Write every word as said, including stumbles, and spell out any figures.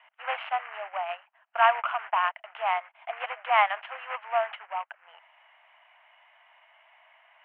You may send me away, but I will come back again and yet again until you have learned to welcome me.